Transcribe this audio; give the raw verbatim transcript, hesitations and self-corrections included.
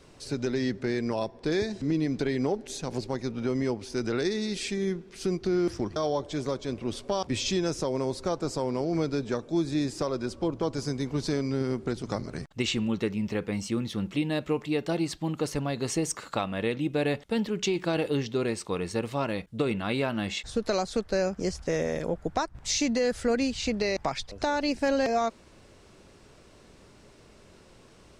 o sută de lei pe noapte, minim trei nopți, a fost pachetul de o mie opt sute de lei și sunt full. Au acces la centru spa, piscină, saună uscată, saună umedă, jacuzzi, sală de sport, toate sunt incluse în prețul camerei. Deși multe dintre pensiuni sunt pline, proprietarii spun că se mai găsesc camere libere pentru cei care își doresc o rezervare. Doina Ianăș. o sută la sută este ocupat și de Flori și de Paște. Tarifele